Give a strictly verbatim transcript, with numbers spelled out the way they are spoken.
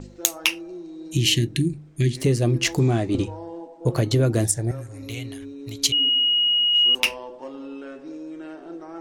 ishatu bagitezamu kikumi abiri okagibagansamo emirundi ena